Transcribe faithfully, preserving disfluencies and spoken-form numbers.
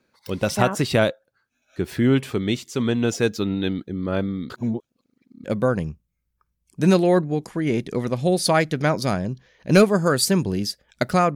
Und das ja. hat sich ja gefühlt, für mich zumindest jetzt und in, in meinem... A burning. Then the Lord will create over the whole site of Mount Zion and over her assemblies a cloud